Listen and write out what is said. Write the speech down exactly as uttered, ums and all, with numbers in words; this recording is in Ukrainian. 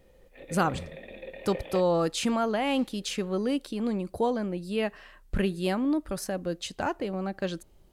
Завжди. Тобто, чи маленький, чи великий, ну, ніколи не є приємно про себе читати. І вона каже,